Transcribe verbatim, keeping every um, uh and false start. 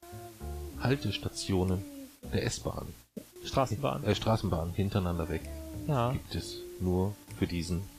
Haltestationen der S-Bahn. Straßenbahn. Äh, Straßenbahn hintereinander weg. Ja. Gibt es nur für diesen